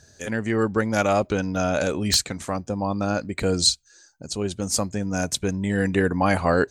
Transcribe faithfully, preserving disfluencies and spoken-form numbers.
interviewer bring that up and uh, at least confront them on that, because that's always been something that's been near and dear to my heart.